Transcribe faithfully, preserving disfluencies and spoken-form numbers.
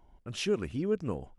and surely he would know.